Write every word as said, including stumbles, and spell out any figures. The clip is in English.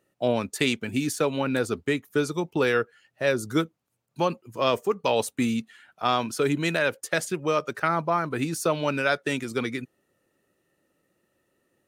on tape, and he's someone that's a big physical player, has good fun, uh, football speed. Um, so he may not have tested well at the combine, but he's someone that I think is going to get